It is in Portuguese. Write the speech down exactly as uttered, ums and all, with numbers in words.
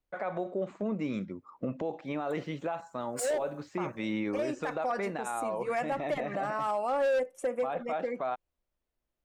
acabou confundindo um pouquinho a legislação, o Código Civil. Eita, eu sou da Código Penal. Civil, é da Penal. Olha, você vê Mas como é que eu...